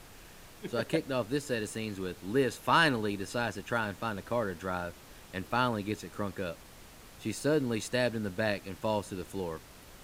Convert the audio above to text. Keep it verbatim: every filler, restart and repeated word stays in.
So I kicked off this set of scenes with Liz finally decides to try and find a car to drive, and finally gets it crunk up. She's suddenly stabbed in the back and falls to the floor.